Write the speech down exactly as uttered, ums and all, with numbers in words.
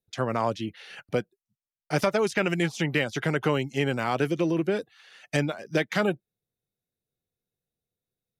terminology. But I thought that was kind of an interesting dance. They're kind of going in and out of it a little bit. And that kind of